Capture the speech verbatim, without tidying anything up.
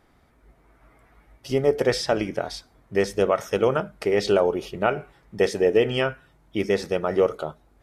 Tiene tres salidas: desde Barcelona, que es la original, desde Dénia y desde Mallorca.